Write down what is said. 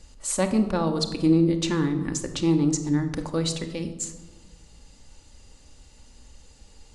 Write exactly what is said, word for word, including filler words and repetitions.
The second bell was beginning to chime as the Channings entered the cloister gates.